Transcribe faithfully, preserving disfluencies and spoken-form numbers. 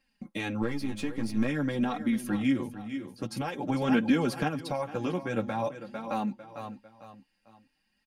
and raising chickens may or may not be for you. So tonight what we want to do is kind of talk a little bit about um, um,